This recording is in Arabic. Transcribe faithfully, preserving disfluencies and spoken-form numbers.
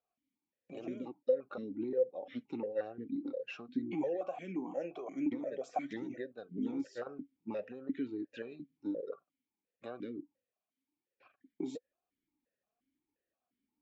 يعمل بقى بطاركة وبلاير أو حتى لو هيعمل شوتنج ما هو ده حلو، عنده عنده عنده أسلحة جامد كتير. جدا بيعمل يس كمان مع بلاي ميكر زي تري جامد أوي.